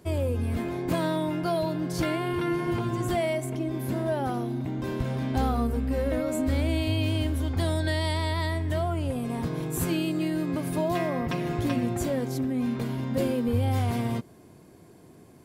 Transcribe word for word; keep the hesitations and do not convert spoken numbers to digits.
And my own golden chains is asking for all, all the girls' names. Well, don't I know you and I've seen you before? Can you touch me, baby? I